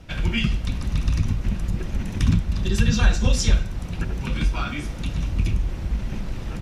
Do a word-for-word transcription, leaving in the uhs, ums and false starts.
Убить! Перезаряжаюсь, гол всех! Вот респа, риск.